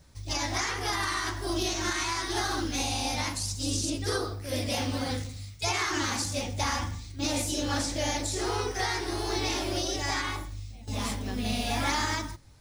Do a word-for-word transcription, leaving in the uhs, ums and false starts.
Chiar dacă acum e mai aglomerat, știi și tu cât de mult te-am așteptat. Mersi, Moș Crăciun, că nu ne-ai uitat. E aglomerat.